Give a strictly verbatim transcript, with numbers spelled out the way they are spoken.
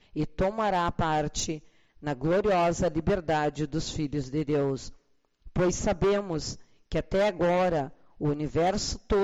e tomará parte na gloriosa liberdade dos filhos de Deus. Pois sabemos que até agora o universo todo